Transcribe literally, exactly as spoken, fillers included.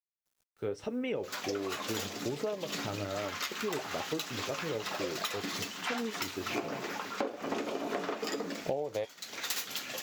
그 산미 없고 좀 고소한 맛 강한 커피를 맛볼 수 있는 카페가 혹시 추천해 줄 수 있으실까요? 어, 네.